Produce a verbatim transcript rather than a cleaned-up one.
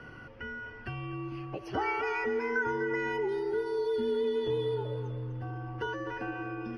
It's when I'm on my knees.